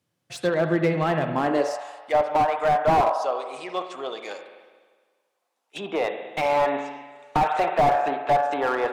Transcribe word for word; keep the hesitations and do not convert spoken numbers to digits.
their everyday lineup minus Yasmani Grandal, so he looked really good. He did, and I think that's the that's the area